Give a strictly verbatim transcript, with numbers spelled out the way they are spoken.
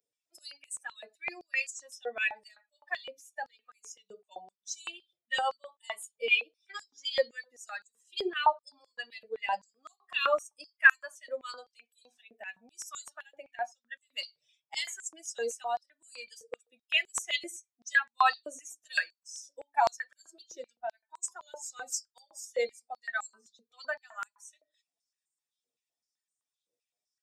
Em questão é Three Ways to Survive the Apocalypse, também conhecido como T W S A. No dia do episódio final, o mundo é mergulhado no caos e cada ser humano tem que enfrentar missões para tentar sobreviver. Essas missões são atribuídas por pequenos seres diabólicos estranhos. O caos é transmitido para constelações ou seres poderosos de toda a galáxia.